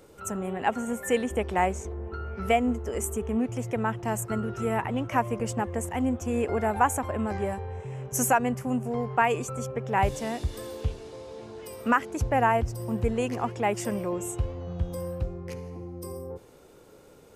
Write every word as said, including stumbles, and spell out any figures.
zu nehmen. Aber das erzähle ich dir gleich. Wenn du es dir gemütlich gemacht hast, wenn du dir einen Kaffee geschnappt hast, einen Tee oder was auch immer wir zusammentun, wobei ich dich begleite, mach dich bereit und wir legen auch gleich schon los.